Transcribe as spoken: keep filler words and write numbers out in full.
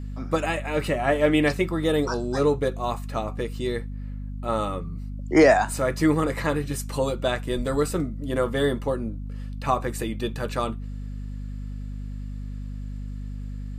But I okay, I, I mean, I think we're getting a little bit off topic here. Um, yeah. So I do want to kind of just pull it back in. There were some, you know, very important topics that you did touch on.